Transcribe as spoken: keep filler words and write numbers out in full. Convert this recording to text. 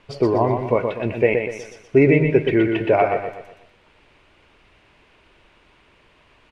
the wrong foot and faints, leaving the two to die.